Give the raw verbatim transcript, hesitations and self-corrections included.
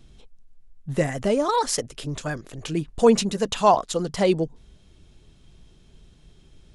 "There they are," said the king triumphantly, pointing to the tarts on the table.